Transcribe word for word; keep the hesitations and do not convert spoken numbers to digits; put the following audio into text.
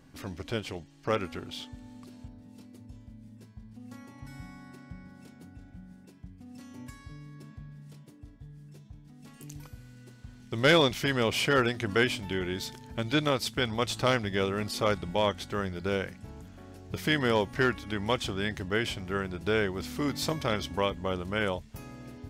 from potential predators. The male and female shared incubation duties and did not spend much time together inside the box during the day. The female appeared to do much of the incubation during the day, with food sometimes brought by the male,